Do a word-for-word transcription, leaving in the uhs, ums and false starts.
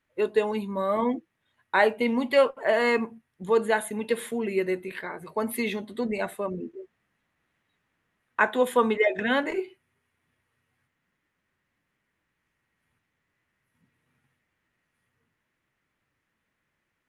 eu tenho um irmão, aí tem muita, é, vou dizer assim, muita folia dentro de casa. Quando se junta tudo em a família. A tua família é grande?